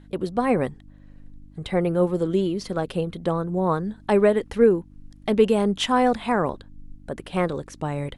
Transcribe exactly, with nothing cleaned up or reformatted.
It was Byron, and turning over the leaves till I came to Don Juan, I read it through, and began Childe Harold, but the candle expired.